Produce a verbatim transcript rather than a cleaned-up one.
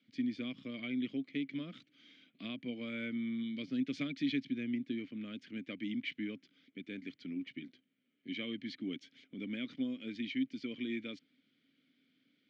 seine Sachen eigentlich okay gemacht. Aber ähm, was noch interessant war, ist jetzt bei dem Interview vom neunzig, man hat auch bei ihm gespürt, man hat endlich zu Null gespielt. Das ist auch etwas Gutes. Und da merkt man, es ist heute so ein bisschen das...